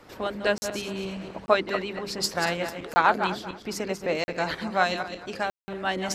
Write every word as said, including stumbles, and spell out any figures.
von dass die heute die Busse streiken, gar nicht, ein bisschen Ärger, weil ich habe meine